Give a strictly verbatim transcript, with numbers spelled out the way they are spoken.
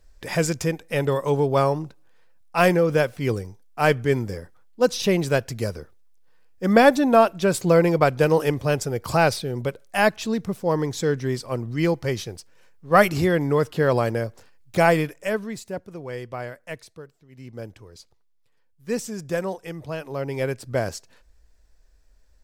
hesitant and or overwhelmed? I know that feeling. I've been there. Let's change that together. Imagine not just learning about dental implants in a classroom, but actually performing surgeries on real patients right here in North Carolina, guided every step of the way by our expert three D mentors. This is dental implant learning at its best.